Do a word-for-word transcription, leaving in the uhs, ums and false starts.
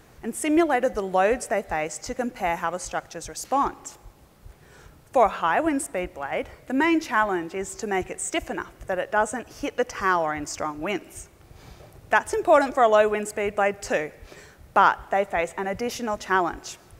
and simulated the loads they face to compare how the structures respond. For a high wind speed blade, the main challenge is to make it stiff enough that it doesn't hit the tower in strong winds. That's important for a low wind speed blade too, but they face an additional challenge.